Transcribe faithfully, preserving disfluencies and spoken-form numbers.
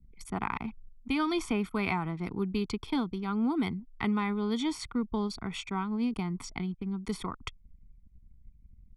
said I. The only safe way out of it would be to kill the young woman, and my religious scruples are strongly against anything of the sort.